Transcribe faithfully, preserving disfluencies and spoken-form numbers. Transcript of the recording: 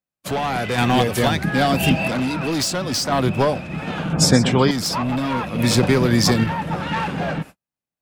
Flyer down yeah, either down. flank. Yeah, I think, I mean, well, he certainly started well. Centrally, you know, of his abilities in